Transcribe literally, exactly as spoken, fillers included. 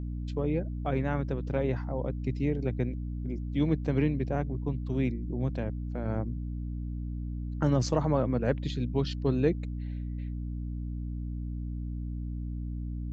شوية. أي نعم أنت بتريح أوقات كتير، لكن يوم التمرين بتاعك بيكون طويل ومتعب. فأنا بصراحة ما ما لعبتش البوش بول ليج.